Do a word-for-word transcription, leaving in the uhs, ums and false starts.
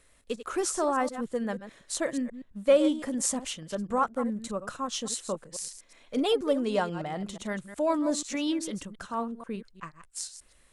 It crystallized within them certain vague conceptions and brought them to a cautious focus, enabling the young men to turn formless dreams into concrete acts.